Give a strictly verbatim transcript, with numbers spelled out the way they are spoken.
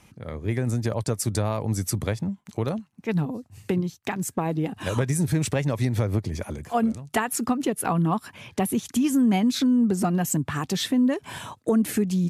Ja, Regeln sind ja auch dazu da, um sie zu brechen, oder? Genau, bin ich ganz bei dir. Ja, über diesen Film sprechen auf jeden Fall wirklich alle gerade, Und ne? dazu kommt jetzt auch noch, dass ich diesen Menschen besonders sympathisch finde und für die